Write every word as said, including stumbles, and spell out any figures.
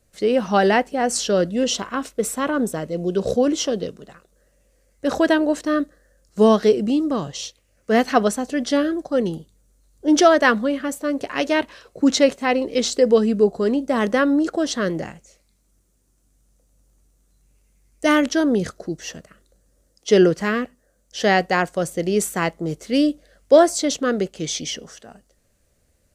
یه حالتی از شادی و شعف به سرم زده بود و خل شده بودم. به خودم گفتم واقع بین باش. باید حواست رو جمع کنی. اینجا آدم هایی هستن که اگر کوچکترین اشتباهی بکنی در دم میکشندت. در جا میخکوب شدم. جلوتر، شاید در فاصله صد متری، باز چشمم به کشیش افتاد.